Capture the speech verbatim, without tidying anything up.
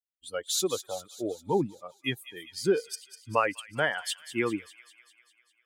like silicon or ammonia, if they exist, might mask aliens.